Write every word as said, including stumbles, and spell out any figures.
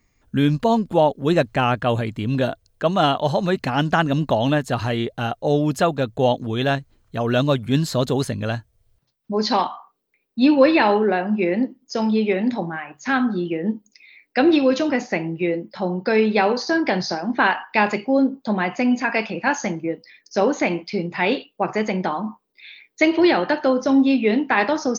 聯邦國會嘅架構係點嘅？咁啊，我可唔可以簡單咁講呢？就係誒，澳洲嘅國會咧，由兩個院所組成嘅咧。冇錯，議會有兩院，眾議院同埋參議院。咁議會中嘅成員同具有相近想法、價值觀同埋政策嘅其他成員組成團體或者政黨。政府由得到眾議院大多數